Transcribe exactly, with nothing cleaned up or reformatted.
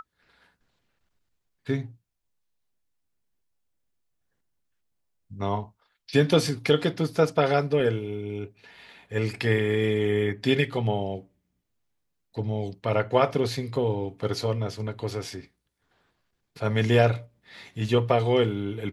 Sí, no. Siento, sí, creo que tú estás pagando el, el que tiene como, como para cuatro o cinco personas, una cosa así, familiar. Y yo pago el, el